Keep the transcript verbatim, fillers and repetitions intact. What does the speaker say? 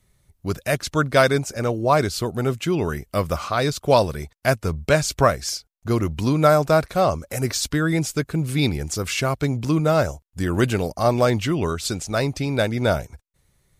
With expert guidance and a wide assortment of jewelry of the highest quality at the best price, go to Blue Nile dot com and experience the convenience of shopping Blue Nile, the original online jeweler since nineteen ninety-nine.